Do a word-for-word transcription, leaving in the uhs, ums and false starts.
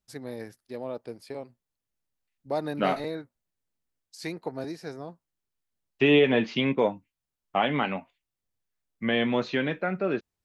sí me llamó la atención. Van en No, el cinco me dices, ¿no? sí, en el cinco. Ay, mano, me emocioné tanto de